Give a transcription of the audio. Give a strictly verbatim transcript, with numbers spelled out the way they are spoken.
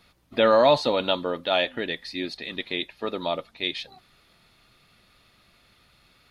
There are also a number of diacritics used to indicate further modification.